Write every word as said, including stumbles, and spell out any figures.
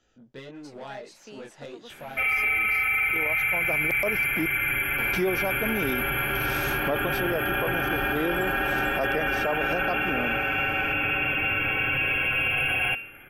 Ben White with H five series. Eu acho que é uma das melhores pistas que eu já caminhei. Mas quando cheguei aqui, para minha surpresa, aqui a gente estava recapeando.